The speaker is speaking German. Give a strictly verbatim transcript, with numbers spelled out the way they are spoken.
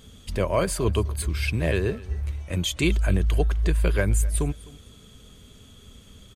Ist der äußere Druck zu schnell, entsteht eine Druckdifferenz zum